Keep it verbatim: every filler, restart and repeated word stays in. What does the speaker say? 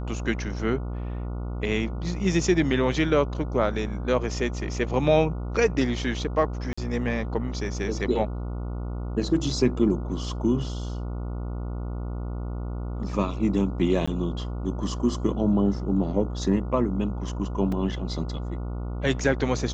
tout ce que tu veux. Et ils essaient de mélanger leurs trucs, là, les, leurs recettes. C'est, c'est vraiment très délicieux. Je sais pas cuisiner, mais quand même, c'est, c'est, c'est bon. Est-ce que tu sais que le couscous varie d'un pays à un autre? Le couscous qu'on mange au Maroc, ce n'est pas le même couscous qu'on mange en Centrafrique. Exactement, c'est